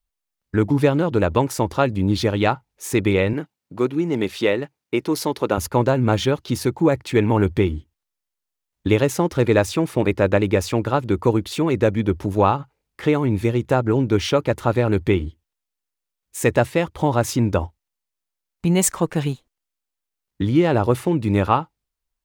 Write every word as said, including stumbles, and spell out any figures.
Le gouverneur de la Banque centrale du Nigeria, C B N, Godwin Emefiele, est au centre d'un scandale majeur qui secoue actuellement le pays. Les récentes révélations font état d'allégations graves de corruption et d'abus de pouvoir, créant une véritable onde de choc à travers le pays. Cette affaire prend racine dans une escroquerie liée à la refonte du Naira,